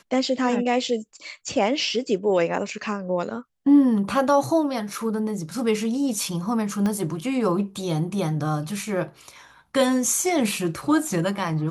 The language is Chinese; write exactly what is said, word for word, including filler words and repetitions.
但是它应该是前十几部我应该都是看过的。嗯，他到后面出的那几部，特别是疫情后面出那几部，就有一点点的，就是跟现实脱节的感觉。